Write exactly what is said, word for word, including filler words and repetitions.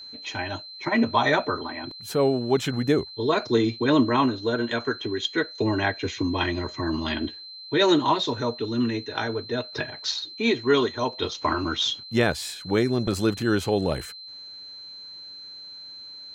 China trying to buy up our land. So what should we do? Well, luckily, Wayland Brown has led an effort to restrict foreign actors from buying our farmland. Wayland also helped eliminate the Iowa death tax. He's really helped us farmers. Yes, Wayland has lived here his whole life.